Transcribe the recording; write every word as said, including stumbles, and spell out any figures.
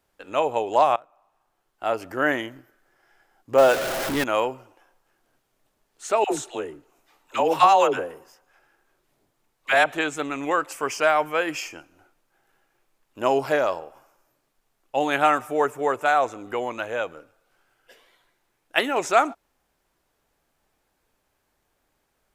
Didn't know a whole lot. I was green. But, you know, soul sleep, no holidays. Baptism and works for salvation. No hell. Only one hundred forty-four thousand going to heaven. And you know, some